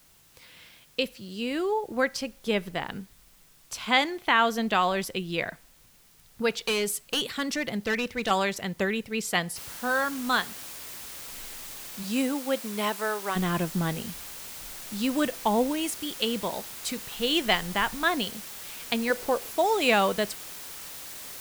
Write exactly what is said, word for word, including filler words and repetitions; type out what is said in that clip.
If you were to give them ten thousand dollars a year, which is eight hundred thirty-three dollars and thirty-three cents per month, you would never run out of money. You would always be able to pay them that money, and your portfolio that's